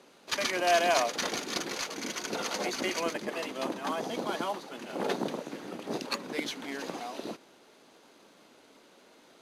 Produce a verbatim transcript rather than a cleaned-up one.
figure that out. These people in the committee boat know. I think my helmsman knows. I think it's from here.